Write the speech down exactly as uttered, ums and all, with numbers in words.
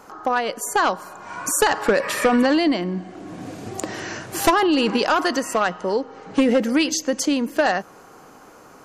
by itself, separate from the linen. Finally, the other disciple, who had reached the tomb first,